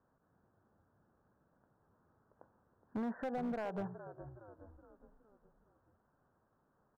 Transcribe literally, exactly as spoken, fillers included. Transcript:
Михель Андраде.